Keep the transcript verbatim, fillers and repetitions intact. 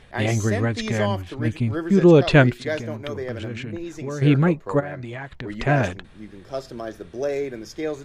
The angry redskin is making futile attempts to get into a position where he might grab the active Tad. You can customize the blade and the scales.